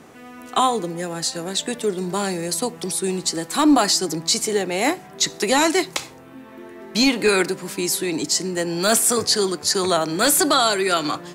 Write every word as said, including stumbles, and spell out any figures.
Aldım yavaş yavaş, götürdüm banyoya, soktum suyun içine. Tam başladım çitilemeye, çıktı geldi. Bir gördü Pufi'yi suyun içinde nasıl çığlık çığlığa, nasıl bağırıyor ama.